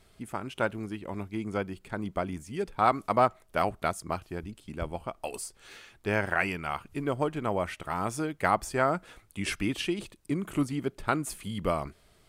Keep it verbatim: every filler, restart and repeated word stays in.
die Veranstaltungen sich auch noch gegenseitig kannibalisiert haben, aber auch das macht ja die Kieler Woche aus. Der Reihe nach. In der Holtenauer Straße gab es ja die Spätschicht inklusive Tanzfieber.